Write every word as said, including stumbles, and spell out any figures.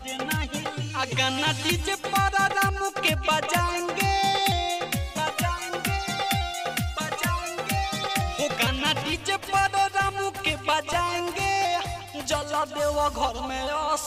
गाना डीजे पर रामू के बजाएंगे बजाएंगे बजाएंगे वो गाना डीजे पर रामू के बजाएंगे जला देवा घर में।